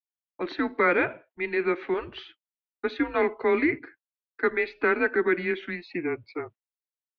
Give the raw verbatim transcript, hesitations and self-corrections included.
El seu pare, miner de fons, va ser un alcohòlic que més tard acabaria suïcidant-se.